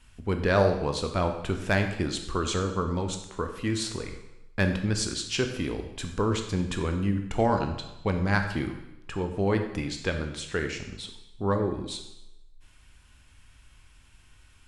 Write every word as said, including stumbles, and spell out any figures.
Waddell was about to thank his preserver most profusely, and Missus Chiffield to burst into a new torrent, when Matthew, to avoid these demonstrations, rose.